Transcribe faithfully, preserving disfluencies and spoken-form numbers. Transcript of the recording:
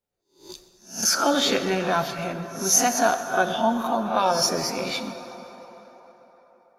A scholarship named after him was set up by the Hong Kong Bar Association.